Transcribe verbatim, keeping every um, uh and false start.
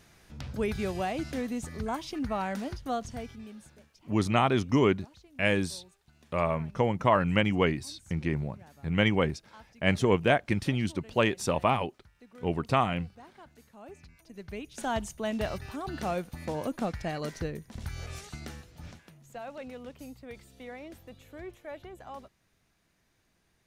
Weave your way through this lush environment while taking in spectacular... Was not as good as um, Cohen Carr in many ways in game one, in many ways. And so if that continues to play itself out over time... Back up the coast to the beachside splendour of Palm Cove for a cocktail or two. So when you're looking to experience the true treasures of...